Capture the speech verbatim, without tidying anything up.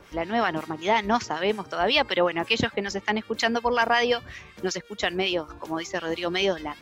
la nueva normalidad, no sabemos todavía, pero bueno, aquellos que nos están escuchando por la radio, nos escuchan medios, como dice Rodrigo, medios la,